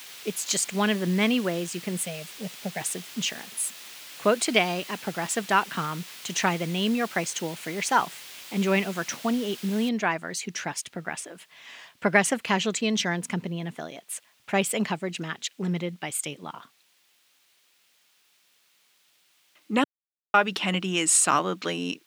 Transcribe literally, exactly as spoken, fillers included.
It's just one of the many ways you can save with Progressive Insurance. Quote today at Progressive dot com to try the Name Your Price tool for yourself and join over twenty-eight million drivers who trust Progressive. Progressive Casualty Insurance Company and Affiliates. Price and coverage match limited by state law. Now Bobby Kennedy is solidly